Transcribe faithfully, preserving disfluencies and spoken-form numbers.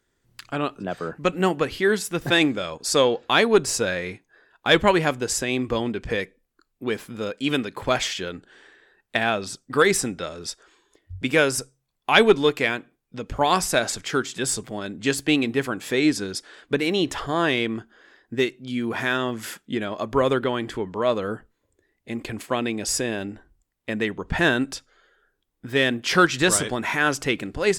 I don't never. But no, but here's the thing though. So I would say I probably have the same bone to pick with the even the question as Grayson does, because I would look at the process of church discipline just being in different phases, but any time that you have, you know, a brother going to a brother and confronting a sin and they repent, then church discipline right. has taken place.